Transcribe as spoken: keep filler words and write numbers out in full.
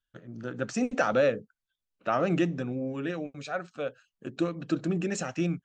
ده, ده بسين تعبان، تعبان جدا وليه ومش عارف. تلتمية جنيه ساعتين،